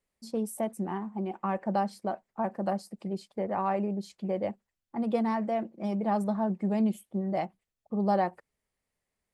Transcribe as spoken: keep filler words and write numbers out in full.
şey hissetme. Hani arkadaşla arkadaşlık ilişkileri, aile ilişkileri hani genelde e, biraz daha güven üstünde kurularak